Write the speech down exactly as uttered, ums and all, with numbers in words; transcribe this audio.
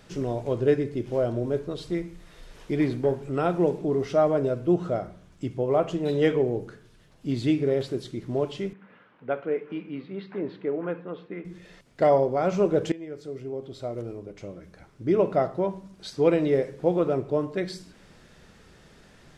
Odrediti pojam umetnosti ili zbog naglog urušavanja duha i povlačenja njegovog iz igre estetskih moći, dakle i iz istinske umetnosti kao važnoga činioca u životu savremenog čoveka. Bilo kako, stvoren je pogodan kontekst